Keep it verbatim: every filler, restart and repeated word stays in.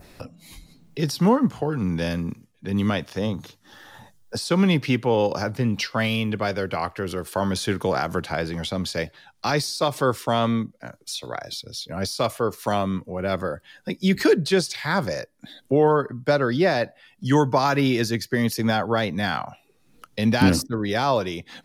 It's more important than than you might think. So many people have been trained by their doctors or pharmaceutical advertising, or some say, I suffer from uh, psoriasis, you know, I suffer from whatever. Like, you could just have it, or better yet, your body is experiencing that right now. And that's yeah. the reality.